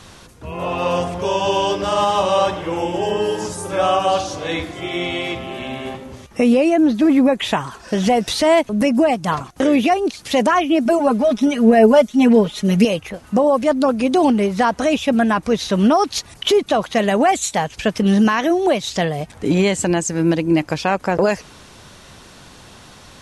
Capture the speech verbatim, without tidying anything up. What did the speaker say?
A v konaniu strasznej chwili jejem z ludzi łeksza, że pse wygłeda. Różańc przeważnie był łecny łosny wieczór. Było wiadno gieduny, zapraszamy na pustą noc, czy to chcele łestać, przy tym zmarłym łestele. Ja się nazywam Regina Koszałka.